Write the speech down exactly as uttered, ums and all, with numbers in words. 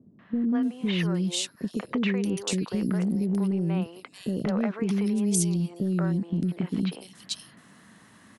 Let me assure you that the treaty with Great Britain will be made, though every city and city is burning in effigy.